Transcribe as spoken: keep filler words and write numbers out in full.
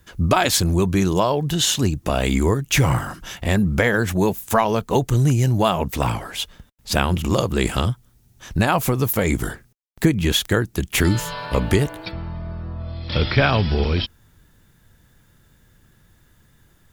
Bison will be lulled to sleep by your charm, and bears will frolic openly in wildflowers. Sounds lovely, huh? Now for the favor. Could you skirt the truth a bit? A cowboy's